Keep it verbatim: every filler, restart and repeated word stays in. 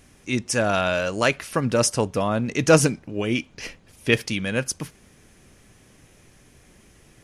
it uh, like From Dusk Till Dawn, it doesn't wait fifty minutes before